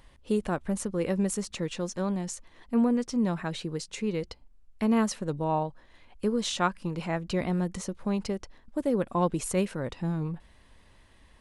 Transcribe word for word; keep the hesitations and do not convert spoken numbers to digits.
He thought principally of Missus Churchill's illness, and wanted to know how she was treated. And as for the ball, it was shocking to have dear Emma disappointed, but they would all be safer at home.